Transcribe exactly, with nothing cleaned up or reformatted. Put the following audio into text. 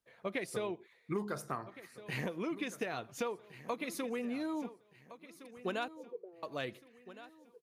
Okay, so, so Lucastown. Okay, so Lucastown. So okay, so when you okay, so when I like when I